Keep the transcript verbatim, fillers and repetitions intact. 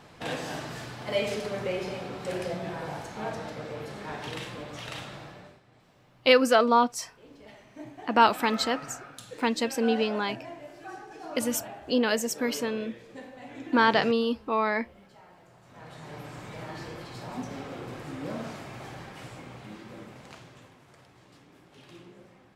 En even door Beijing, Beijing haar laten praten, door haar It was a lot about friendships, friendships and me being like, is this, you know, is this person mad at me, or